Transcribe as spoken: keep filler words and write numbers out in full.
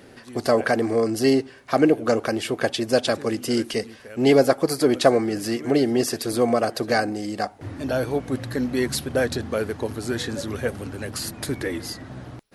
gutahukana impunzi hamwe no kugarukana ishuka ciza ca politike. Nibaza ko tuzobica mu mizi muri iyi minsi tuzomara tuganira. And I hope it can be expedited by the conversations we'll have in the next two days.